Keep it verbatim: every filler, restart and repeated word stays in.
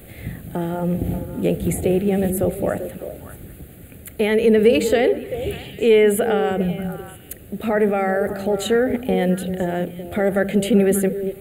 um, Yankee Stadium, and so forth. And innovation is um, part of our culture and uh, part of our continuous